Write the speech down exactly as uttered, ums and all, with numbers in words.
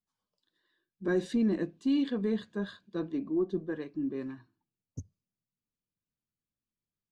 Wy fine it tige wichtich dat wy goed te berikken binne.